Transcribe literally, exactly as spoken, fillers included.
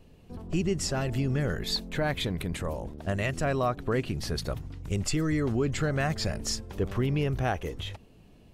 heated side view mirrors, traction control, an anti-lock braking system, interior wood trim accents, the premium package.